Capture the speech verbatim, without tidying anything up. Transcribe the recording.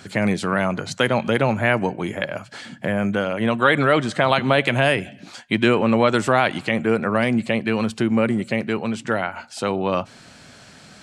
the counties around us. They don't they don't have what we have. And, uh, you know, grading roads is kind of like making hay. You do it when the weather's right. You can't do it in the rain. You can't do it when it's too muddy. You can't do it when it's dry. So, uh,